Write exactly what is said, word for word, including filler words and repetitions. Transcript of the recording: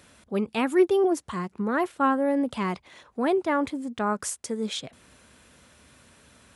When everything was packed, my father and the cat went down to the docks to the ship.